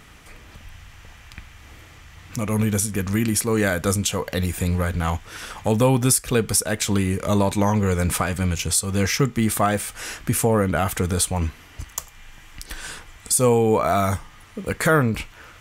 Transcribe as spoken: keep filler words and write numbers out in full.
Not only does it get really slow, yeah, it doesn't show anything right now. Although this clip is actually a lot longer than five images, so there should be five before and after this one. So uh, the current